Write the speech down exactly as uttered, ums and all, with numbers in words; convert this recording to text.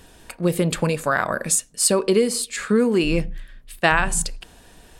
within twenty-four hours. So it is truly fast.